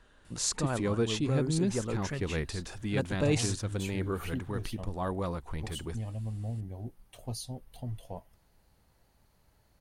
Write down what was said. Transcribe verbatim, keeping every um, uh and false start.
To feel that she had miscalculated the advantages of a neighborhood where people are well acquainted with.